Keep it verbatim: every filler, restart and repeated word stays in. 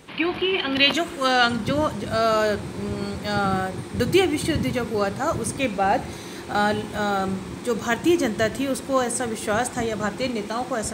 क्योंकि अंग्रेज़ों जो द्वितीय विश्व युद्ध जब हुआ था उसके बाद जो भारतीय जनता थी उसको ऐसा विश्वास था या भारतीय नेताओं को ऐसा